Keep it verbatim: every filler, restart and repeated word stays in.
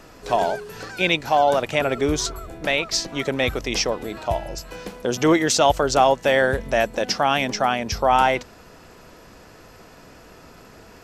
call. Any call that a Canada Goose makes, you can make with these short reed calls. There's do-it-yourselfers out there that, that try and try and try